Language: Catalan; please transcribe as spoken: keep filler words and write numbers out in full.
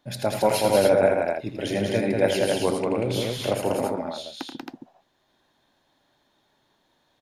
Està força degradat i presenta diverses obertures reformades.